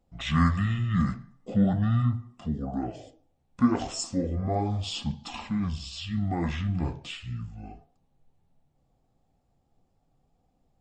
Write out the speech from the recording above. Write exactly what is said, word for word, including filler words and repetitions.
Jelly est connu pour leurs performances très imaginatives.